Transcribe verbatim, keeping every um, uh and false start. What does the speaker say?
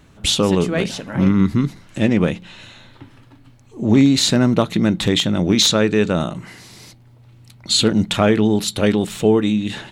Absolutely. situation, right? Mm-hmm. Anyway, we sent him documentation, and we cited uh, certain titles, Title forty,